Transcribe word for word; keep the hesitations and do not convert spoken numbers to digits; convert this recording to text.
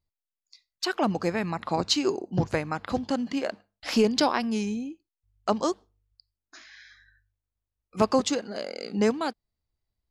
Chắc là một cái vẻ mặt khó chịu, một vẻ mặt không thân thiện, khiến cho anh ý ấm ức. Và câu chuyện nếu mà